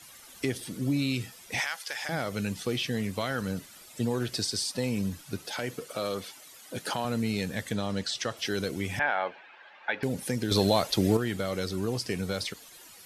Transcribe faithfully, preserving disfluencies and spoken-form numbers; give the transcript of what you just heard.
if we have to have an inflationary environment in order to sustain the type of economy and economic structure that we have, I don't think there's a lot to worry about as a real estate investor.